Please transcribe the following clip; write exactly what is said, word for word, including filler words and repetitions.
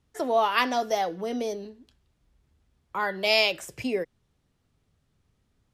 First of all, I know that women are nags, period.